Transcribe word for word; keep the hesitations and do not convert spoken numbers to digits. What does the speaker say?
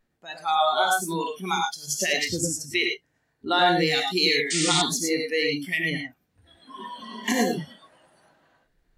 But I'll ask them all to come up to the stage because it's a bit lonely up here. It reminds me of being Premier.